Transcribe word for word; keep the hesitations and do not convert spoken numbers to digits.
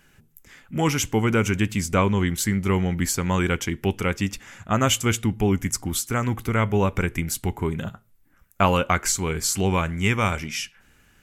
Môžeš povedať, že deti s Downovým syndrómom by sa mali radšej potratiť a naštveš tú politickú stranu, ktorá bola predtým spokojná. Ale ak svoje slova nevážiš,